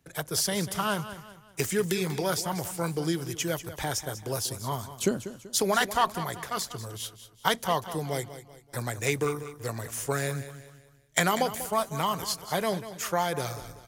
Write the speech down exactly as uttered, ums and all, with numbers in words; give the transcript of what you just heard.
At the same time, if you're being blessed, I'm a firm believer that you have to pass that blessing on. Sure. So when I talk to my customers, I talk to them like they're my neighbor, they're my friend, and I'm upfront and honest. I don't try to